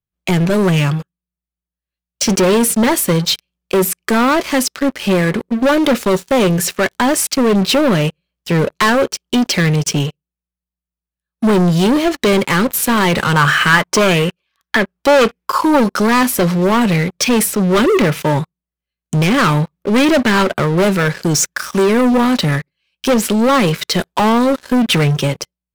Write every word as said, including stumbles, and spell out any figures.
and the Lamb. Today's message is God has prepared wonderful things for us to enjoy throughout eternity. When you have been outside on a hot day, a big, cool glass of water tastes wonderful. Now, read about a river whose clear water gives life to all who drink it.